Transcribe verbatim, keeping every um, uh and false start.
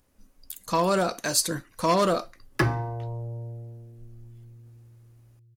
Call it up, Esther, call it up.